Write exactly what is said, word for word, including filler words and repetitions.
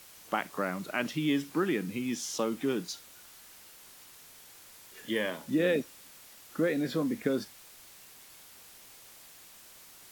background, and he is brilliant. He is so good. Yeah. Yeah, great in this one because